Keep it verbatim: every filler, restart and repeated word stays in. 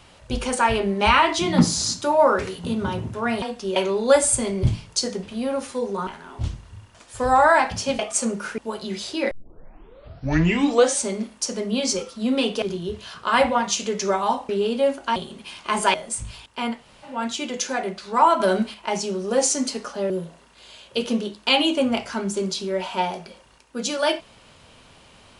because I imagine a story in my brain. I listen to the beautiful line. For our activity, some cre what you hear. When you listen to the music, you may get it. I want you to draw creative idea as I is, and I want you to try to draw them as you listen to Claire Loon. It can be anything that comes into your head. Would you like